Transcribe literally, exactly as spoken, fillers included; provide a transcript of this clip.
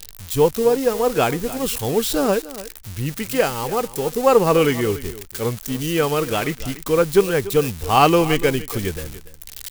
যতবারই আমার গাড়িতে কোনো সমস্যা হয়, ভিপিকে আমার ততবার ভালো লেগে ওঠে, কারণ তিনি আমার গাড়ি ঠিক করার জন্য একজন ভালো মেকানিক খুঁজে দেন।